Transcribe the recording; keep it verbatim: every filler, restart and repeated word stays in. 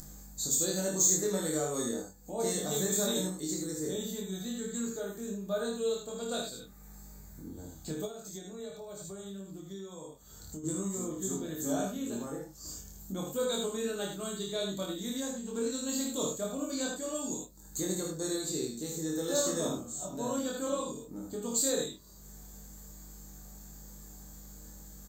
Σας το είχαν υποσχεθεί με λίγα λόγια. Όχι, και είχε κρυθεί. Είχε κρυθεί. Είχε κρυθεί και ο κύριος Καρυπίδης στην παρέα του το πετάξε. Ναι. Και τώρα στην καινούργια απόφαση που έγινε με τον κύριο, τον καινούργιο κύριο Περιφερειάρχη, με οκτώ εκατομμύρια ανακοινώνει και κάνει πανηγύρια και το παιδί δεν έχει εκτός. Και απορούμε για ποιο λόγο. Και είναι και από την περιοχή και έχει διατελέσει και δέμα. Απορώ ναι. για ποιο λόγο. Ναι. Και το ξέρει.